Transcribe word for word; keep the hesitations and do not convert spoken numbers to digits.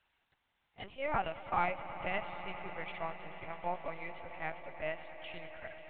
And here are the five best seafood restaurants in Bangkok for you to have the best chili crab.